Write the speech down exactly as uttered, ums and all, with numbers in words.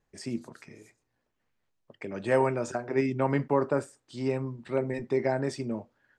sí, porque, porque lo llevo en la sangre y no me importa quién realmente gane, sino